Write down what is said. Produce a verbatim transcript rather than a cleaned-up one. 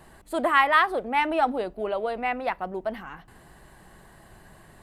สุดท้ายล่าสุดแม่ไม่ยอมคุยกับกูแล้วเว้ยแม่ไม่อยากรับรู้ปัญหา